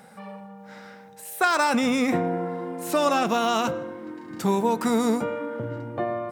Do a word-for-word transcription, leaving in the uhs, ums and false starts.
さらに空は遠く